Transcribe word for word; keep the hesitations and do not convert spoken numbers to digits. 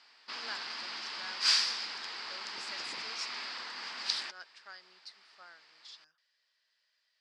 laptop is browsing. Though he said still speaking, do not try me too far, Misha.